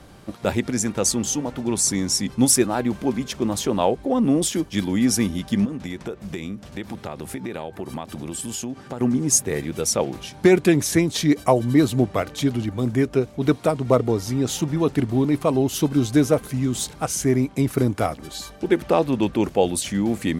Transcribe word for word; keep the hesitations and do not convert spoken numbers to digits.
da representação sul-mato-grossense no cenário político nacional, com anúncio de Luiz Henrique Mandetta, D E M, deputado federal por Mato Grosso do Sul, para o Ministério da Saúde. Pertencente ao mesmo partido de Mandetta, o deputado Barbosinha subiu à tribuna e falou sobre os desafios a serem enfrentados. O deputado doutor Paulo Schiuff,